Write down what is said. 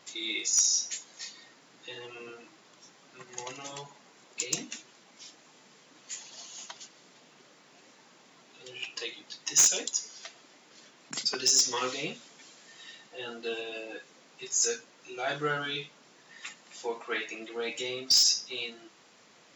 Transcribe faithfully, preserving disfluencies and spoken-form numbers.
is um, mono gain. I should take it to this side. So this is monogain, and uh, it's a library for creating gray games in